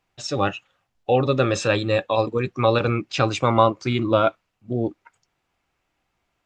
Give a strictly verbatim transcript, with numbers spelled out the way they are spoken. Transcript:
var. Orada da mesela yine algoritmaların çalışma mantığıyla bu